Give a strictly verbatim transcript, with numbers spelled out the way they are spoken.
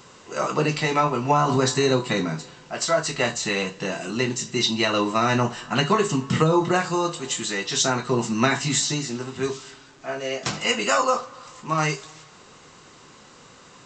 when it came out, when Wild West Hero came out, I tried to get uh, the limited edition yellow vinyl, and I got it from Probe Records, which was uh, just around the corner from Matthew Street in Liverpool. And uh, here we go, look, my